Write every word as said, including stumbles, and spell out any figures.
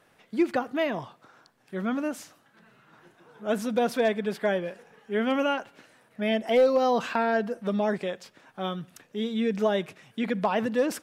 You've got mail. You remember this? That's the best way I could describe it. You remember that? Man, A O L had the market. Um, you'd like you could buy the disc,